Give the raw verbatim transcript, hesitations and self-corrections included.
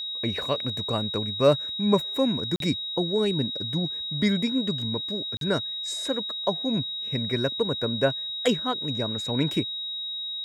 ꯑꯩꯍꯥꯛꯅ ꯗꯨꯀꯥꯟ ꯇꯧꯔꯤꯕ ꯃꯐꯝ ꯑꯗꯨꯒꯤ ꯑꯋꯥꯏꯃꯟ ꯑꯗꯨ ꯕꯤꯜꯗꯤꯡꯗꯨꯒꯤ ꯃꯄꯨ ꯑꯗꯨꯅ ꯁꯔꯨꯛ ꯑꯍꯨꯝ ꯍꯦꯟꯒꯠꯂꯛꯄ ꯃꯇꯝꯗ ꯑꯩꯍꯥꯛꯅ ꯌꯥꯝꯅ ꯁꯥꯎꯅꯤꯡꯈꯤ ꯫